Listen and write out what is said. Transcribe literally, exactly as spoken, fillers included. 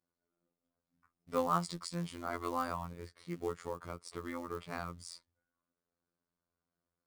The last extension I rely on is keyboard shortcuts to reorder tabs.